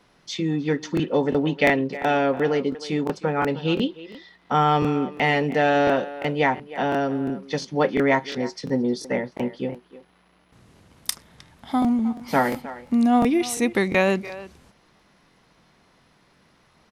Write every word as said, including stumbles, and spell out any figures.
to your tweet over the weekend uh, related to what's going on in Haiti. Um, and, uh, and yeah, um, just what your reaction is to the news there. Thank you. Um, Sorry. No, you're super good.